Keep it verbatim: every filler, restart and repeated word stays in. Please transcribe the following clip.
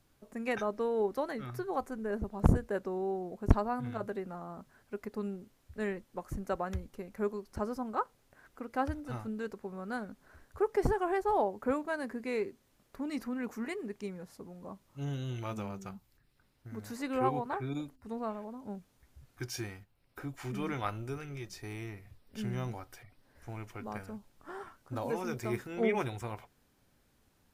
같은 게 나도 전에 어, 유튜브 같은 데서 봤을 때도 그 음, 자산가들이나 그렇게 돈을 막 진짜 많이 이렇게 결국 자수성가? 그렇게 하신 아, 분들도 보면은 그렇게 시작을 해서 결국에는 그게 돈이 돈을 굴리는 느낌이었어 뭔가. 음, 음, 맞아, 음. 맞아. 뭐 음, 주식을 결국 하거나 그, 부동산을 하거나 어. 그치. 그 구조를 음. 만드는 게 제일 중요한 음. 것 같아. 돈을 벌 때는. 맞아. 나 근데 얼마 전에 되게 진짜 어. 흥미로운 영상을